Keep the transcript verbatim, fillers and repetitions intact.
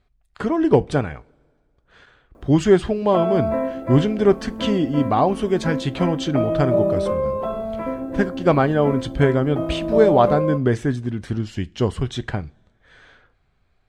그럴 리가 없잖아요. 보수의 속마음은 요즘 들어 특히 이 마음속에 잘 지켜놓지를 못하는 것 같습니다. 태극기가 많이 나오는 집회에 가면 피부에 와닿는 메시지들을 들을 수 있죠. 솔직한.